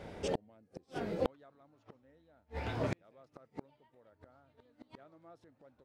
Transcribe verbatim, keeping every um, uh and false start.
como antes. Hoy hablamos con ella, ya va a estar pronto por acá. Ya nomás en cuanto